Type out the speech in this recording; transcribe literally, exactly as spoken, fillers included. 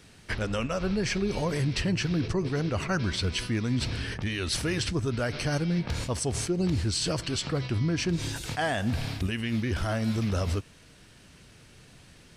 And though not initially or intentionally programmed to harbor such feelings, he is faced with the dichotomy of fulfilling his self-destructive mission and leaving behind the love of